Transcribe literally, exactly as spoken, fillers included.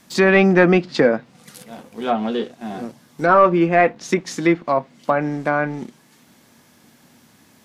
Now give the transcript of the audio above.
Sharing the mixture. Ulang balik. Ha. Now we had six leaf of pandan